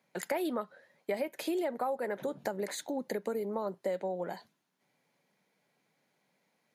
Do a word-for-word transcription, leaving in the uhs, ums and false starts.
käima ja hetk hiljem kaugeneb tuttav läks skuutripõrin maantee poole.